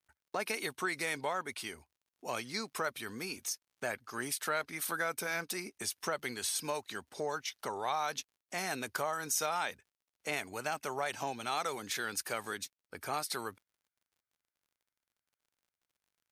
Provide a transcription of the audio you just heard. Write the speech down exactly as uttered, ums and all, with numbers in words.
Like at your pregame barbecue. While you prep your meats, that grease trap you forgot to empty is prepping to smoke your porch, garage, and the car inside. And without the right home and auto insurance coverage, the cost to repair